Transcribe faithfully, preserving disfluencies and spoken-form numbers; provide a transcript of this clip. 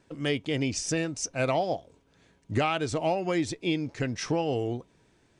make any sense at all. God is always in control